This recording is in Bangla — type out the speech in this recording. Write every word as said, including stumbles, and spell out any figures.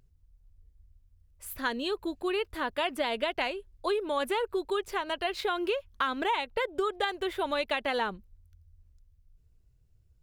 স্থানীয় কুকুরের থাকার জায়গাটায় ওই মজার কুকুরছানাটার সঙ্গে আমরা একটা দুর্দান্ত সময় কাটালাম।